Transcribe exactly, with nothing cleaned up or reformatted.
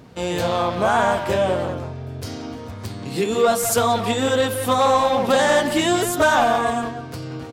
You're my girl. You are so beautiful when you smile.